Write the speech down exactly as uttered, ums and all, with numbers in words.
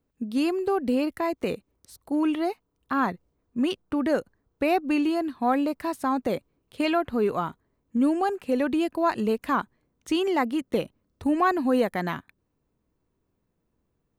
ᱜᱮᱢ ᱫᱚ ᱰᱷᱮᱨ ᱠᱟᱭᱛᱮ ᱥᱠᱩᱞ ᱨᱮ ᱟᱨ ᱢᱤᱫ ᱴᱩᱰᱟᱹᱜ ᱯᱮ ᱵᱤᱞᱤᱭᱚᱱ ᱦᱚᱲᱞᱮᱠᱷᱟ ᱥᱟᱣᱛᱮ ᱠᱷᱮᱞᱚᱸᱰ ᱦᱳᱭᱳᱜᱼᱟ ᱾ ᱧᱩᱢᱟᱱ ᱠᱷᱮᱞᱚᱸᱰᱤᱭᱟᱹ ᱠᱚᱣᱟᱜ ᱞᱮᱠᱷᱟ ᱪᱤᱱ ᱞᱟᱹᱜᱤᱫ ᱛᱮ ᱛᱷᱩᱢᱟᱱ ᱦᱳᱭ ᱟᱠᱟᱱᱟ ᱾